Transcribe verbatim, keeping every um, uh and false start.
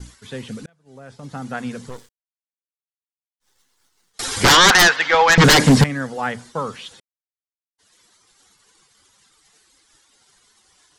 conversation. But nevertheless, sometimes I need to put God has to go into that container of life first.